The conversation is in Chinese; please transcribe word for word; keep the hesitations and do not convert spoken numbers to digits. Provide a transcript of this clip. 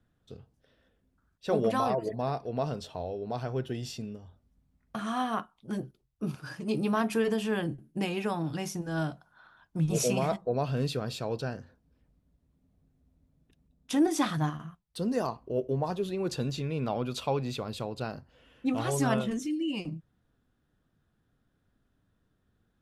是，像我不我妈，知道有些我妈我妈很潮，我妈还会追星呢。啊，那嗯你你妈追的是哪一种类型的明我我星？妈我妈很喜欢肖战。真的假的啊？真的呀，我我妈就是因为《陈情令》，然后就超级喜欢肖战。你妈然后呢，喜欢陈情令？